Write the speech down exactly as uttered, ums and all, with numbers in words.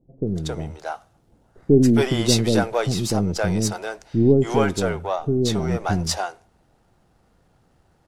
점입니다. 특별히 이십이 장과 이십삼 장에서는 유월절과 최후의 만찬,